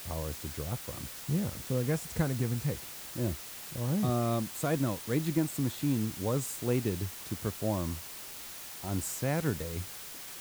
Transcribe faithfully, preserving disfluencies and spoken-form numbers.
powers to draw from. Yeah, so I guess it's kind of give and take. Yeah. All right. Um, side note, Rage Against the Machine was slated to perform on Saturday